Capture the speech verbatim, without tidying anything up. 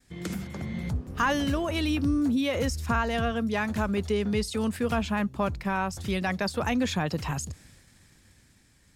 Hallo ihr Lieben, hier ist Fahrlehrerin Bianca mit dem Mission Führerschein Podcast. Vielen Dank, dass du eingeschaltet hast.